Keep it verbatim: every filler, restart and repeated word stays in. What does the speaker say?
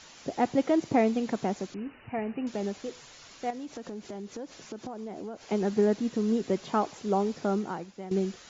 The applicant's parenting capacity, parenting benefits, family circumstances, support network, and ability to meet the child's long term are examined.